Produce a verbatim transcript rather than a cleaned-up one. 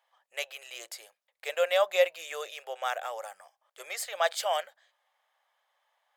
ne gin liete, kendo ne oger gi yo imbo mar aorano. Jo-Misri machon